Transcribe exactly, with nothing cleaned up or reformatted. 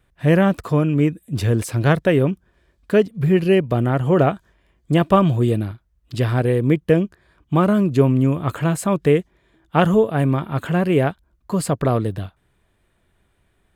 ᱦᱮᱨᱟᱛ ᱠᱷᱚᱱ ᱢᱤᱫ ᱡᱷᱟᱹᱞ ᱥᱟᱸᱜᱷᱟᱨ ᱛᱟᱭᱚᱢ ᱠᱟᱹᱪ ᱵᱷᱤᱲ ᱨᱮ ᱵᱟᱱᱟᱨ ᱦᱚᱲᱟᱜ ᱧᱟᱯᱟᱢ ᱦᱩᱭ ᱮᱱᱟ, ᱡᱟᱦᱟᱸᱨᱮ ᱢᱤᱫᱴᱟᱝ ᱢᱟᱨᱟᱝ ᱡᱚᱢᱼᱧᱩ ᱟᱠᱷᱲᱟ ᱥᱟᱣᱛᱮ ᱟᱨᱦᱚᱸ ᱟᱭᱢᱟ ᱟᱠᱷᱲᱟ ᱨᱮᱭᱟᱜ ᱠᱚ ᱥᱟᱯᱲᱟᱣ ᱞᱮᱫᱟ ᱾